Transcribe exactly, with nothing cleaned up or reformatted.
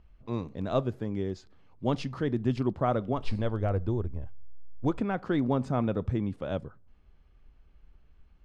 Mm. And the other thing is, once you create a digital product once, you never got to do it again. What can I create one time that'll pay me forever?